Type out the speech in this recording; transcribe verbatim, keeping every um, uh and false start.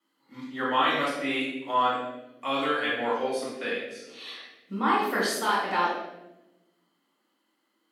M- Your mind must be on other and more wholesome things. My first thought about